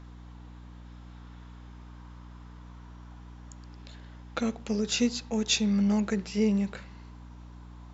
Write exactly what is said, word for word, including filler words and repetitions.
как получить очень много денег